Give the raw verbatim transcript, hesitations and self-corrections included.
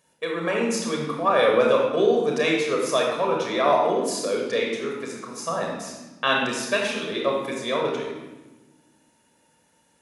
It remains to inquire whether all the data of psychology are also data of physical science, and especially of physiology.